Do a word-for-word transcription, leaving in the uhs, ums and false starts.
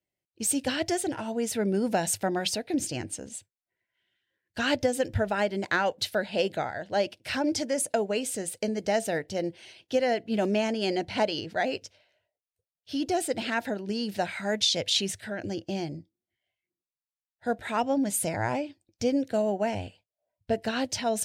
You see, God doesn't always remove us from our circumstances. God doesn't provide an out for Hagar, like come to this oasis in the desert and get a, you know, mani and a pedi, right? He doesn't have her leave the hardship she's currently in. Her problem with Sarai didn't go away, but God tells